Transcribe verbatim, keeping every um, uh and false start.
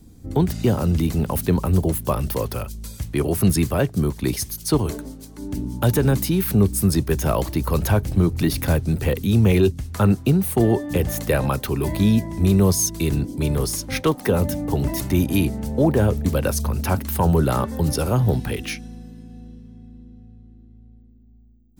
und Ihr Anliegen auf dem Anrufbeantworter. Wir rufen Sie baldmöglichst zurück. Alternativ nutzen Sie bitte auch die Kontaktmöglichkeiten per E-Mail an info at dermatologie in stuttgart punkt de oder über das Kontaktformular unserer Homepage.